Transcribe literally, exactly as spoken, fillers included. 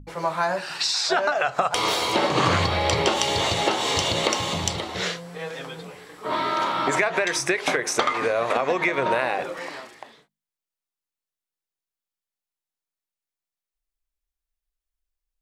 From Ohio. Shut uh, up. He's got better stick tricks than me, though. I will give him that.